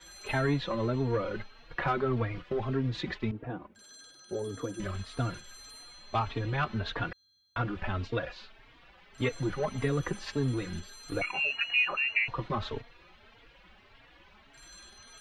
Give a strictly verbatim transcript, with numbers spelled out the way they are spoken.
carries on a level road a cargo weighing four hundred sixteen pounds, four hundred twenty-nine stone, but in a mountainous country, one hundred pounds less. Yet with what delicate slim limbs, with a of muscle.